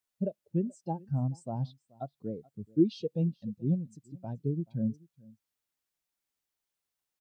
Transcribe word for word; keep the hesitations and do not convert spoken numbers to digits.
Hit up quince.com slash upgrade for free shipping and three sixty-five day returns.